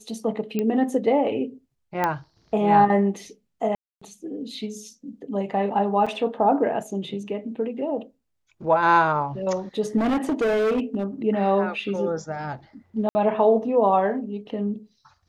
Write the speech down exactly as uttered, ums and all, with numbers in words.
just like a few minutes a day. Yeah. And, yeah. and she's like, I, I watched her progress and she's getting pretty good. Wow. So just minutes a day, you know, how she's cool a, is that? No matter how old you are, you can